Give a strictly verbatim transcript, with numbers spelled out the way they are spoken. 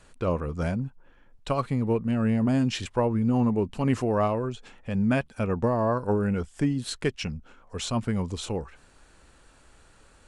daughter then, talking about marrying a man she's probably known about twenty-four hours and met at a bar or in a thieves' kitchen or something of the sort.